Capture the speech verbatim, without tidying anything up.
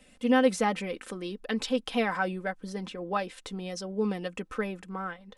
Do not exaggerate, Philippe, and take care how you represent your wife to me as a woman of depraved mind.